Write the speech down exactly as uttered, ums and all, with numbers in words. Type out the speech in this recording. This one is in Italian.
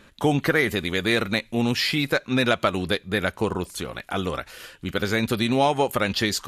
concrete di vederne un'uscita nella palude della corruzione. Allora, vi presento di nuovo Francesco